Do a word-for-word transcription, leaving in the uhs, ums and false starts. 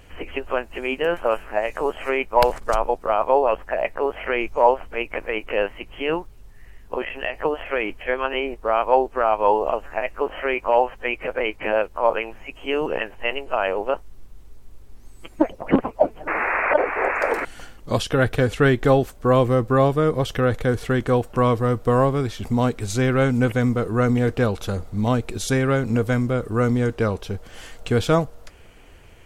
sixteen twenty meters, Oscar Echo three Golf Bravo Bravo, Oscar Echo three Golf Baker Baker C Q, Ocean Echo three Germany Bravo Bravo, Oscar Echo three Golf Baker Baker, calling C Q and standing by, over. Oscar Echo three Golf Bravo Bravo, Oscar Echo three Golf Bravo Bravo, this is Mike zero November Romeo Delta, Mike zero November Romeo Delta, Q S L.